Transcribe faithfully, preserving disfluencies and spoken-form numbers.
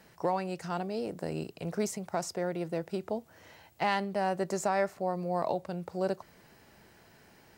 growing economy, the increasing prosperity of their people, and uh, the desire for a more open political